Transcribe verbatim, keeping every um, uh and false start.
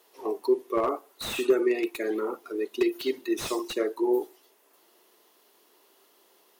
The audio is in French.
en Copa Sudamericana avec l'équipe de Santiago